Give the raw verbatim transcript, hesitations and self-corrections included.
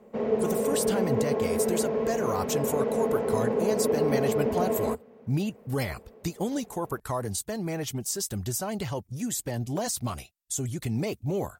For the first time in decades, there's a better option for a corporate card and spend management platform. Meet Ramp, the only corporate card and spend management system designed to help you spend less money so you can make more.